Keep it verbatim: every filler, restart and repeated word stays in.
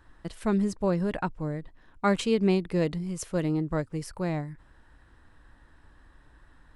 From his boyhood upward, Archie had made good his footing in Berkeley Square.